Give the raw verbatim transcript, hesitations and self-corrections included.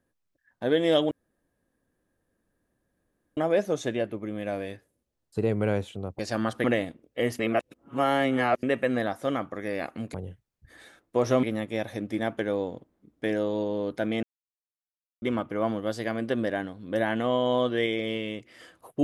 ¿Has venido alguna vez o sería tu primera vez? Sería mi primera vez en Que sea más pequeño. Es de España, depende de la zona, porque aunque España. pues son pequeña que Argentina, pero, pero también clima, pero vamos, básicamente en verano. Verano de